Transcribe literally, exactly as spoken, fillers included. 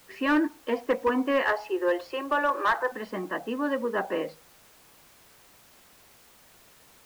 Este puente ha sido el símbolo más representativo de Budapest.